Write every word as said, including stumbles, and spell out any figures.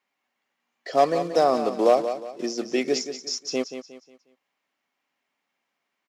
Coming down the block is the biggest steam